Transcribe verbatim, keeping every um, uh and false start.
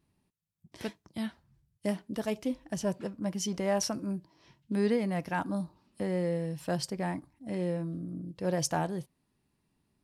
Ja. Ja, det er rigtigt. Altså, man kan sige, da jeg sådan mødte enagrammet øh, første gang, øh, det var da jeg startede